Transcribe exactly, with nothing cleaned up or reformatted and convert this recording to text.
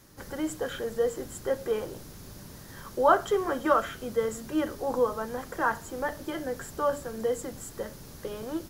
trista šezdeset stepeni. Uočimo još i da je zbir uglova na kracima jednak sto osamdeset stepeni